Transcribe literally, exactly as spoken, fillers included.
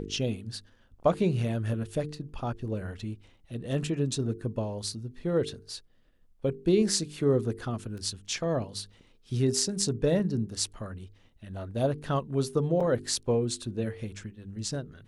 James, Buckingham had affected popularity and entered into the cabals of the Puritans. But being secure of the confidence of Charles, he had since abandoned this party, and on that account was the more exposed to their hatred and resentment.